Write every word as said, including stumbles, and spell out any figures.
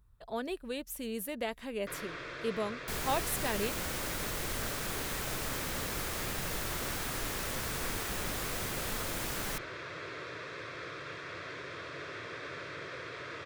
অনেক ওয়েব সিরিজে দেখা গেছে এবং হটস্টারে